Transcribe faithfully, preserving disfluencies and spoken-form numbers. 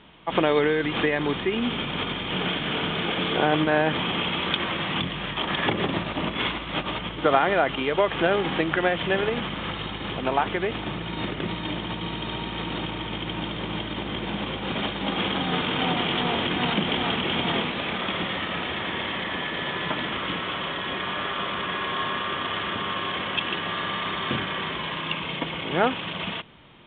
half an hour early for the M O T, and uh, we've got the hang of that gearbox now, the synchro mesh and everything, and the lack of it. Yeah.